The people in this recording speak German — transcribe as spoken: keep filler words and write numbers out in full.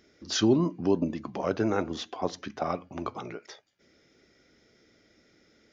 Nach der Revolution wurden die Gebäude in ein Hospital umgewandelt.